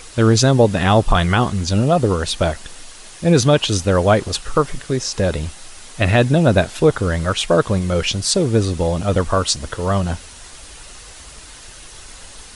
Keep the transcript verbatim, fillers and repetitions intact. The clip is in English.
They resembled the Alpine mountains in another respect, inasmuch as their light was perfectly steady, and had none of that flickering or sparkling motion so visible in other parts of the corona.